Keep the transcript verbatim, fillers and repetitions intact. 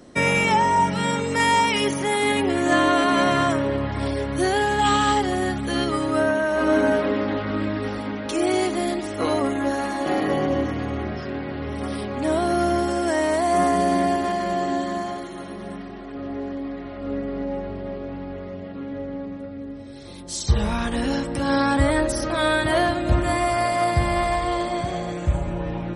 Son of God and Son of